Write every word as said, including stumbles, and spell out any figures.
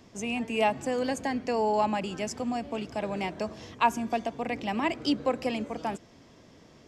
De identidad, cédulas tanto amarillas como de policarbonato hacen falta por reclamar y porque la importancia